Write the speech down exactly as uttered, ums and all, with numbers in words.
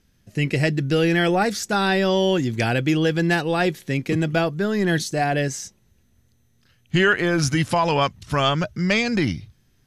Think ahead to billionaire lifestyle. You've got to be living that life thinking about billionaire status. Here is the follow-up from Mandy.